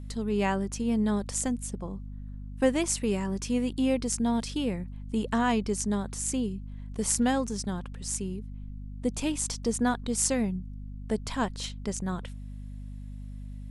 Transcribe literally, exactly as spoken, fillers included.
reality and not sensible. For this reality the ear does not hear, the eye does not see, the smell does not perceive, the taste does not discern, the touch does not